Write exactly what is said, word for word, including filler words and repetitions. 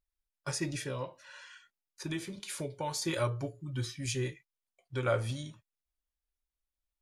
assez différents. C'est des films qui font penser à beaucoup de sujets de la vie